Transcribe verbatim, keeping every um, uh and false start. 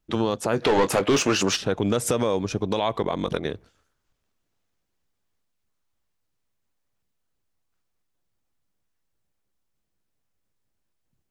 انتوا ما اتساعدتوا ما اتساعدتوش، مش مش هيكون ده السبب او مش هيكون ده العقب عامه يعني.